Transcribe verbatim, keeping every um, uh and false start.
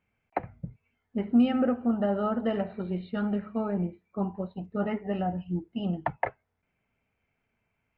Es miembro fundador de la Asociación de Jóvenes Compositores de la Argentina.